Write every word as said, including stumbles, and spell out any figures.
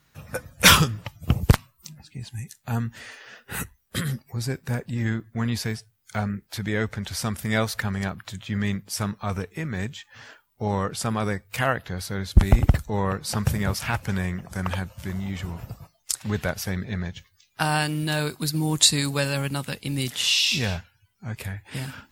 excuse me, um, was it that you, when you say um, to be open to something else coming up, did you mean some other image or some other character, so to speak, or something else happening than had been usual with that same image? Uh, no, it was more to whether another image... Yeah, okay. Yeah.